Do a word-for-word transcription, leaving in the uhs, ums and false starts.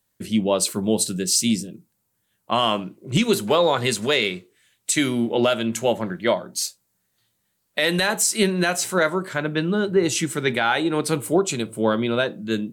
he was for most of this season. Um, he was well on his way to eleven, twelve hundred yards. And that's in that's forever kind of been the, the issue for the guy. You know, it's unfortunate for him. You know, that the